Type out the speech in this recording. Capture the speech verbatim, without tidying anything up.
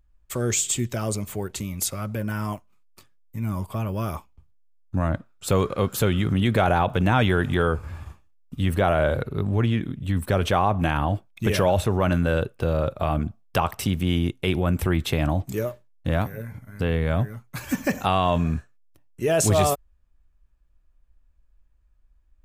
first, two thousand fourteen. So I've been out, you know, quite a while. Right. So, so you, you got out, but now you're, you're, you've got a, what do you, you've got a job now, but yeah. you're also running the, the, um, Doc T V eight one three channel. Yep. Yeah. Yeah. There you go. There you go. um, yes. Yeah, so, which is